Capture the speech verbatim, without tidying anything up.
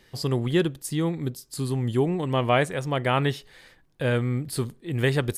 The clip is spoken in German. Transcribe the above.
So eine weirde Beziehung mit zu so einem Jungen und man weiß erstmal gar nicht, ähm, zu, in welcher Beziehung